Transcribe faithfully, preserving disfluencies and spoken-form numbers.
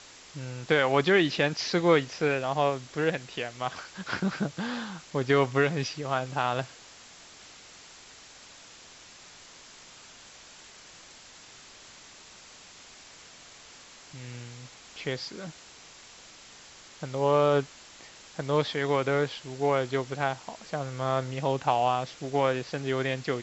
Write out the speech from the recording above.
嗯，对，我就是以前吃过一次，然后不是很甜嘛，我就不是很喜欢它了。嗯，确实，很多很多水果都是熟过了就不太好，像什么猕猴桃啊，熟过甚至有点酒